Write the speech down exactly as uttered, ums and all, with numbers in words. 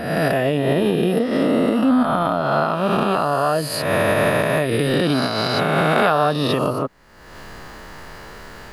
आवाज